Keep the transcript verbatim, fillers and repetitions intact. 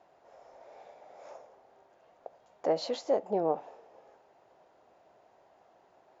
тащишься от него